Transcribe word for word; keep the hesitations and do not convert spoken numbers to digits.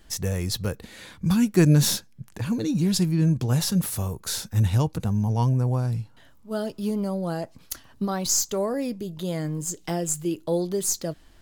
these days, but my goodness, how many years have you been blessing folks and helping them along the way? Well, you know what? My story begins as the oldest of